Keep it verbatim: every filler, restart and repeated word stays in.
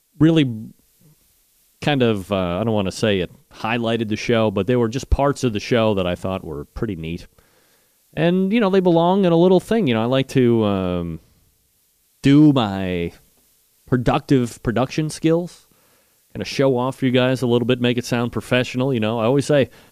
really kind of, uh, I don't want to say it highlighted the show, but they were just parts of the show that I thought were pretty neat. And, you know, they belong in a little thing. You know, I like to um, do my productive production skills, kind of show off for you guys a little bit, make it sound professional. You know, I always say,